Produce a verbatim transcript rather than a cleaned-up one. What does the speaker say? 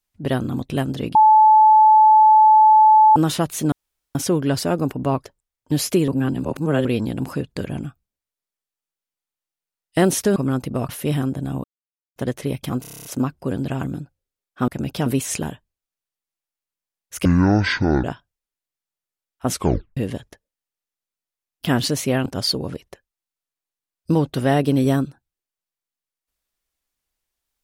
bränna mot ländrygg. Han har satt sina solglasögon på bak. Nu stirrar han och morrar in genom skjutdörrarna. En stund kommer han tillbaka i händerna och hittade trekantsmackor under armen. Han kan med kan visslar. Ska jag köra? Han skar upp huvudet. Kanske ser han inte ha sovit. Motorvägen igen.